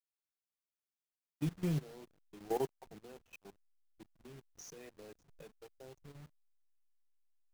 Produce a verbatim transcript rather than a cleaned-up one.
Did you know that the word "commercial" could mean the same as advertisement?